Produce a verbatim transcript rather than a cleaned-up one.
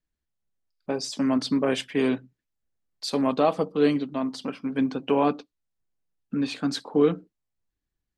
Das heißt, wenn man zum Beispiel Sommer da verbringt und dann zum Beispiel Winter dort, finde ich ganz cool.